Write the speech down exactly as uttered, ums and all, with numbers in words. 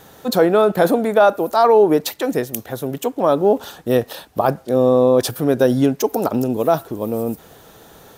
저희는 배송비가 또 따로 왜 책정되어 있습니다. 배송비 조금 하고 예, 맛, 어, 제품에 대한 이윤 조금 남는 거라 그거는